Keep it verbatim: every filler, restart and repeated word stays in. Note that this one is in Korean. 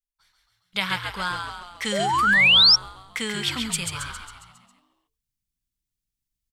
라합과 그 부모와 그 형제와